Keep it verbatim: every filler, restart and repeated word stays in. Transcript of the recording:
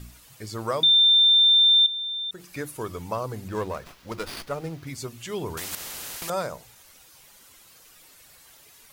is around the perfect gift for the mom in your life with a stunning piece of jewelry. Nile.